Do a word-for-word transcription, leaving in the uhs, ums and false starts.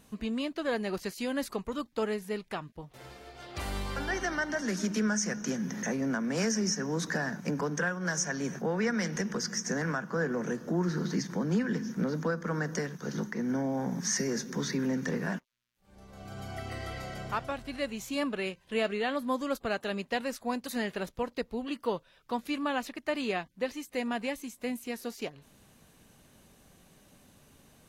Cumplimiento de las negociaciones con productores del campo. Cuando hay demandas legítimas se atiende. Hay una mesa y se busca encontrar una salida. Obviamente, pues que esté en el marco de los recursos disponibles. No se puede prometer pues lo que no se es posible entregar. A partir de diciembre, reabrirán los módulos para tramitar descuentos en el transporte público, confirma la Secretaría del Sistema de Asistencia Social.